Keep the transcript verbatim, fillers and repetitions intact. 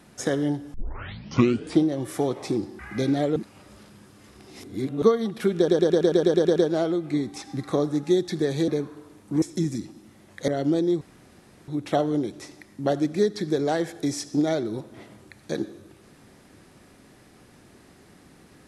seven, thirteen and fourteen. The narrow. You go in through the, the, the, the, the, the, the narrow gate because the gate to the head is easy. There are many who travel in it. But the gate to the life is narrow and